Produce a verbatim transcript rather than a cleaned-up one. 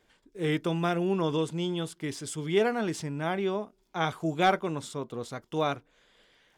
eh, tomar uno o dos niños que se subieran al escenario a jugar con nosotros, a actuar.